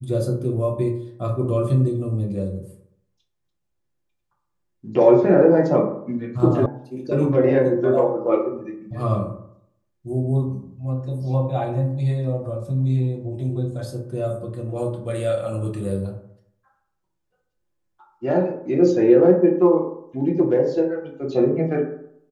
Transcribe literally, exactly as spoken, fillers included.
जा सकते हो वहाँ पे, आपको डॉल्फिन देखने को मिल जाएगा। डॉल्फिन? अरे भाई साहब, मेरे को हाँ, झील का तो एकदम बढ़िया बहुत है, तो बड़ा। डॉल्फिन भी देखेंगे। हाँ, वो वो मतलब वहाँ पे आइलैंड भी है और डॉल्फिन भी है, बोटिंग भी कर सकते हैं आप, मतलब बहुत बढ़िया अनुभूति रहेगा। यार ये तो सही है भाई, फिर तो पूरी तो बेस्ट जगह है, फिर तो चलेंगे फिर।